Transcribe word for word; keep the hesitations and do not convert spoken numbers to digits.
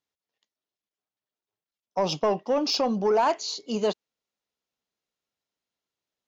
Els balcons són volats i de